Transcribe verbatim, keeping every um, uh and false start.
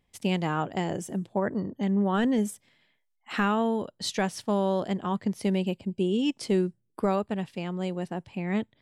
stand out as important. And one is how stressful and all-consuming it can be to grow up in a family with a parent